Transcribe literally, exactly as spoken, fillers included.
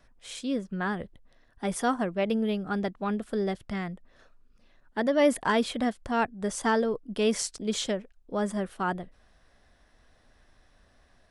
She is married. I saw her wedding ring on that wonderful left hand. Otherwise, I should have thought the sallow Geistlicher was her father.